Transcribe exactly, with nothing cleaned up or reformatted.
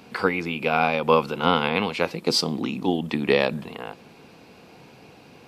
crazy guy above the nine, which I think is some legal doodad. Yeah.